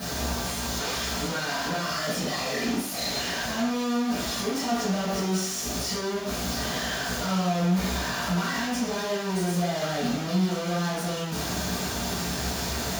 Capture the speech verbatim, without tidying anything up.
not, not anti-diaries. I mean, we talked about this too. Um, my anti-diaries is that, like, me realizing